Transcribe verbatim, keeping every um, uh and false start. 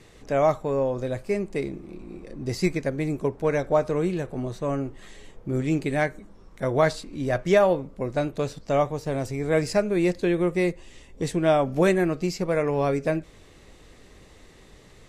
Trabajo de la gente, decir que también incorpora cuatro islas como son Meulín, Quenac, Caguache y Apiao, por lo tanto esos trabajos se van a seguir realizando y esto yo creo que es una buena noticia para los habitantes.